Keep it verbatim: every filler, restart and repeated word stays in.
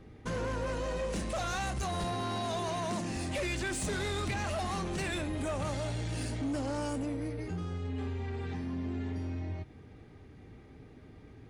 봐도 잊을 수가 없는 걸 나는